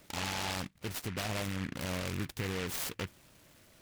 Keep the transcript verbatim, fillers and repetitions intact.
a proste Bahrain uh, Victorious